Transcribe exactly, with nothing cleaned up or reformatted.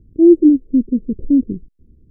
Where is the next week for twenty?